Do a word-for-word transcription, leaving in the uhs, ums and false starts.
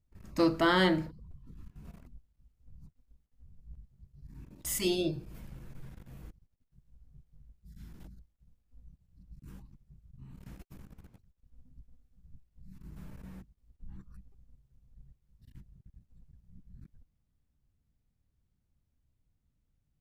Total. Sí.